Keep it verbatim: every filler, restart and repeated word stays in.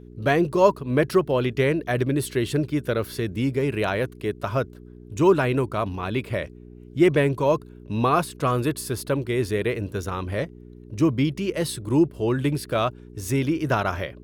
Bangkok metropolitan administration کی طرف سے دی گئی رعایت کے تحت جو لائنوں کا مالک ہے یہ بینکاک ماس ٹرانزٹ سسٹم کے زیر انتظام ہے جو B T S group holdings کا ذیلی ادارہ ہے.